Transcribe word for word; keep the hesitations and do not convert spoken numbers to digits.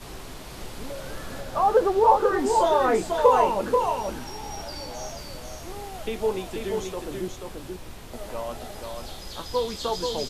Oh, there's a walker inside! Come on, come on! People need to People do, need stuff to do stuff and do stuff. Oh god, oh god. I thought we solved this whole